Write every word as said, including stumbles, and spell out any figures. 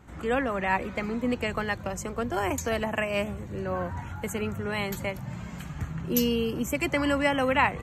quiero lograr, y también tiene que ver con la actuación, con todo esto de las redes, lo, de ser influencer, y, y sé que también lo voy a lograr.